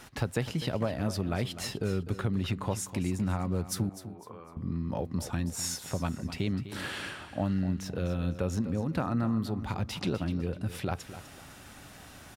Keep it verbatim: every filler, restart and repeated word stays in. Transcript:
tatsächlich aber eher so leicht äh, bekömmliche Kost gelesen habe zu ähm, Open Science verwandten Themen. Und äh, da sind mir unter anderem so ein paar Artikel reingeflattert.